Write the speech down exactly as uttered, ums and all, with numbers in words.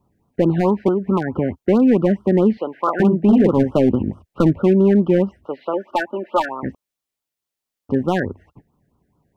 Then Whole Foods Market. They're your destination for unbeatable savings, from premium gifts to show-stopping flowers, desserts,